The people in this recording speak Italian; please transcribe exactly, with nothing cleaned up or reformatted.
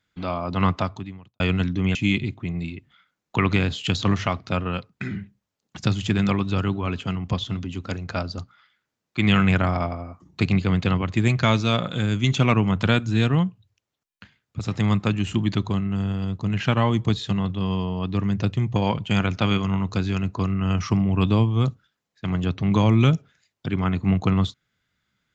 da, da un attacco di mortaio nel duemiladieci, e quindi quello che è successo allo Shakhtar sta succedendo allo Zoria uguale, cioè non possono più giocare in casa. Quindi non era tecnicamente una partita in casa. Eh, vince la Roma tre a zero, passata in vantaggio subito con, eh, con El Shaarawy, poi si sono do- addormentati un po', cioè in realtà avevano un'occasione con Shomurodov, si è mangiato un gol, rimane comunque il nostro